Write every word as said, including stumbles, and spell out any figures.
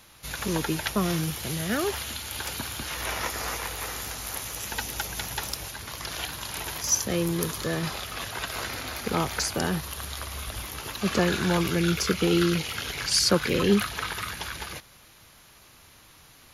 will be fine for now. Same with the larkspur. I don't want them to be soggy.